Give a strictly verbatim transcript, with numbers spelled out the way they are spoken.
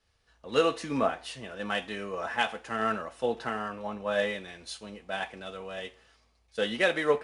a little too much. You know, they might do a half a turn or a full turn one way and then swing it back another way. So you got to be real